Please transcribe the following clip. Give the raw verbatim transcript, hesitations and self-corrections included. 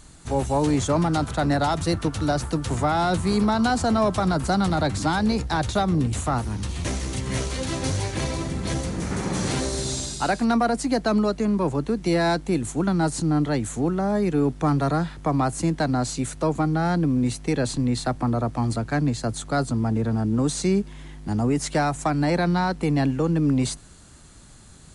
vaovao izao manantotra ny araby zay tompo lasy tompo vavy manasanao ampanajana araka izany hatramin'ny farany. Araka nambarantsika tamin'ny lohatenim-baovao teo dia telo volana tsy nandray vola ireo mpandraraha mpamatsentana sy fitaovana ny ministera sy ny sampandraram-panjakana ny Satsokajy manerana ny nosy nanao hetsika fanairana teny anoloan'ny ministera